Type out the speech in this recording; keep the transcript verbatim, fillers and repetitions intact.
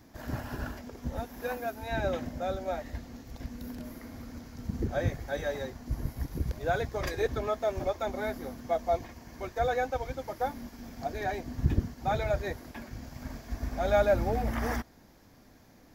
No tengas miedo, dale más. Ahí, ahí, ahí, ahí. Y dale corridito, no tan, no tan recio. Pa, pa, voltea la llanta un poquito para acá. Así, ahí. Dale ahora sí. Dale, dale al humo.